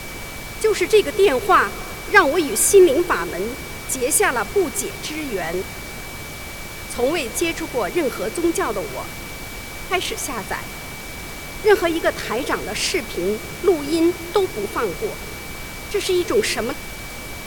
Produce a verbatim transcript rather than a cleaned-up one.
就是这个电话，让我与心灵法门结下了不解之缘。从未接触过任何宗教的我，开始下载，任何一个台长的视频、录音都不放过。这是一种什么？